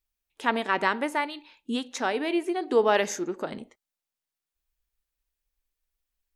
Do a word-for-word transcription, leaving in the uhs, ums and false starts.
کمی قدم بزنین، یک چای بریزین و دوباره شروع کنید.